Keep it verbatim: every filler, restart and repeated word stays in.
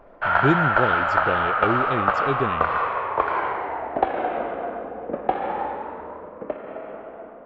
Been right by oh eight again.